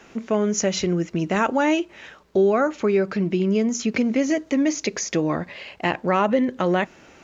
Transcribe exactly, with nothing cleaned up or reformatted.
phone session with me that way, or for your convenience, you can visit the Mystic Store at robin electric